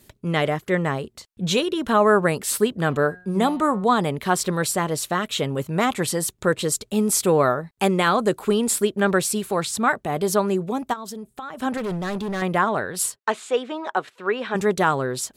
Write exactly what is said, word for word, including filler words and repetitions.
night after night. J D Power ranks Sleep Number number one in customer satisfaction with mattresses purchased in-store. And now the Queen Sleep Number C four Smart Bed is only one thousand five hundred ninety-nine dollars, a saving of three hundred dollars.